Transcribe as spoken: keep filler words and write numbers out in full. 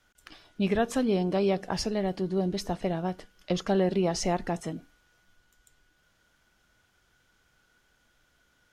Migratzaileen gaiak azaleratu duen beste afera bat, Euskal Herria zeharkatzen.